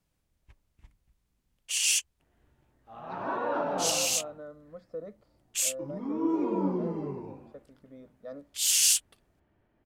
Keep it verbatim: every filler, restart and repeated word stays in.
آه أنا مشترك آه، لكن بشكل كبير يعني.